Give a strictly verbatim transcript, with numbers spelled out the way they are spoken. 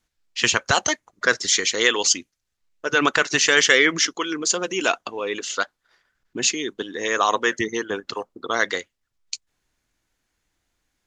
الشاشه بتاعتك وكارت الشاشه هي الوسيط. بدل ما كارت الشاشه يمشي كل المسافه دي، لا هو يلفها. ماشي بال... هي العربيه دي هي اللي بتروح رايح جاي.